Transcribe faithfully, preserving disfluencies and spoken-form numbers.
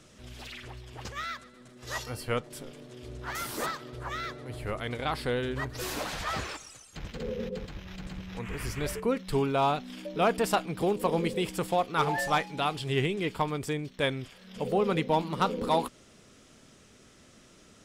Es hört... Ich höre ein Rascheln. Und es ist eine Skulltula. Leute, es hat einen Grund, warum ich nicht sofort nach dem zweiten Dungeon hier hingekommen bin. Denn obwohl man die Bomben hat, braucht